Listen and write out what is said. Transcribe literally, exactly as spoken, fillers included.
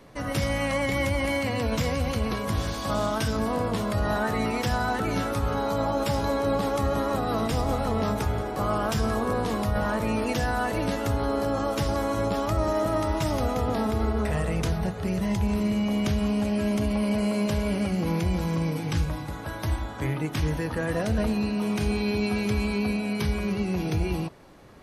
கடலை